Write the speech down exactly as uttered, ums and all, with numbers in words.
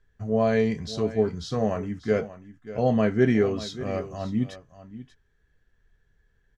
Hawaii, and so forth and so on. You've got all of my videos uh, on YouTube.